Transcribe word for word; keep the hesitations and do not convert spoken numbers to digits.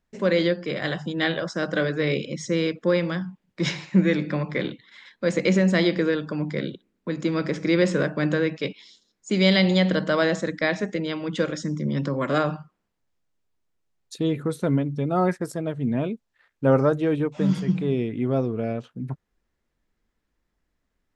por ello que a la final, o sea, a través de ese poema, que del como que el, o ese, ese ensayo que es el, como que el último que escribe, se da cuenta de que si bien la niña trataba de acercarse, tenía mucho resentimiento guardado. Sí, justamente. No, esa escena final, la verdad yo, yo pensé que iba a durar un